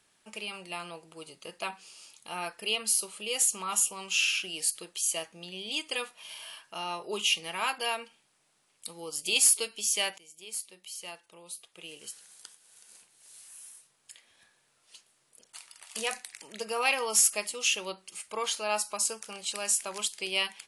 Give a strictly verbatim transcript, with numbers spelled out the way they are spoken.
Крем для ног будет. Это э, крем-суфле с маслом ши, сто пятьдесят миллилитров. Э, очень рада. Вот здесь сто пятьдесят, и здесь сто пятьдесят. Просто прелесть. Я договаривалась с Катюшей, вот в прошлый раз посылка началась с того, что я